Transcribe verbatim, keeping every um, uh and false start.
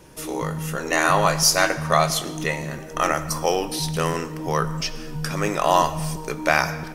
For, for now I sat across from Dan on a cold stone porch, coming off the back